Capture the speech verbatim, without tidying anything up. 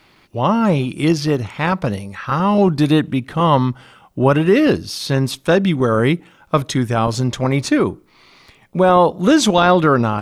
Why is it happening? How did it become what it is since February of two thousand twenty-two? Well, Liz Wilder and I